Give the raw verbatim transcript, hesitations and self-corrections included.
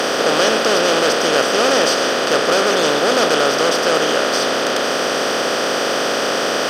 documentos de investigaciones que aprueben ninguna de las dos teorías.